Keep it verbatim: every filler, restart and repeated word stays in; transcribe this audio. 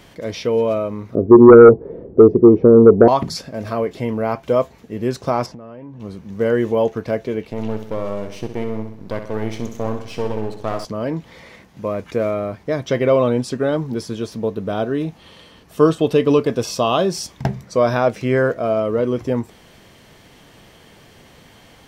I show um, a video basically showing the box and how it came wrapped up. It is class nine. It was very well protected. It came with a shipping declaration form to show that it was class nine. But uh, yeah, check it out on Instagram. This is just about the battery. First, we'll take a look at the size. So I have here uh, red lithium